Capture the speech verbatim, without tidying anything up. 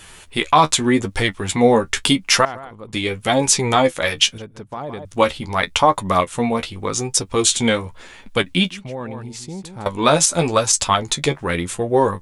He ought to read the papers more to keep track of the advancing knife edge that divided what he might talk about from what he wasn't supposed to know. But each morning he seemed to have less and less time to get ready for work.